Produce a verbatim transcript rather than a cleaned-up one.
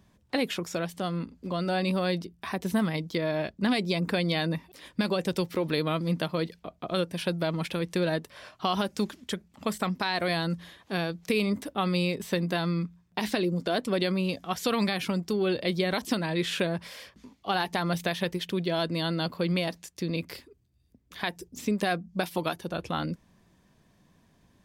Elég sokszor azt tudom gondolni, hogy hát ez nem egy, nem egy ilyen könnyen megoldható probléma, mint ahogy adott esetben most, ahogy tőled hallhattuk, csak hoztam pár olyan tényt, ami szerintem e felé mutat, vagy ami a szorongáson túl egy ilyen racionális alátámasztását is tudja adni annak, hogy miért tűnik hát szinte befogadhatatlan.